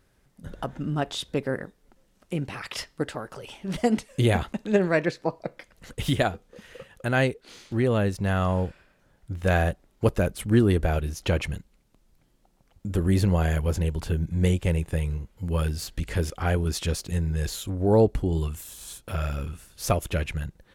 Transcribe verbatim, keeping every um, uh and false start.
a much bigger impact rhetorically than yeah than writer's block. Yeah. And I realize now that what that's really about is judgment. The reason why I wasn't able to make anything was because I was just in this whirlpool of of self-judgment